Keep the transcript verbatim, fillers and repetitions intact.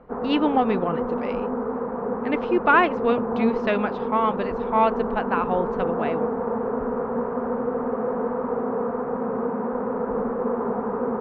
even when we want it to be. And a few bites won't do so much harm, but it's hard to put that whole tub away.